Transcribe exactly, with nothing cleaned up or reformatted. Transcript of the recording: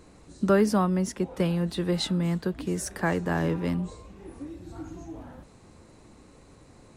Dois homens que têm o divertimento que skydiving.